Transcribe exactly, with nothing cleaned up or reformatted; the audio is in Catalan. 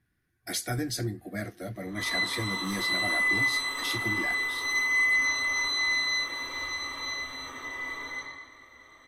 Està densament coberta per una xarxa de vies navegables, així com llacs.